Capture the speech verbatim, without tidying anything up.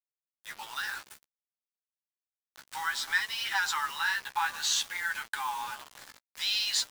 you will live. For as many as are led by the Spirit of God, these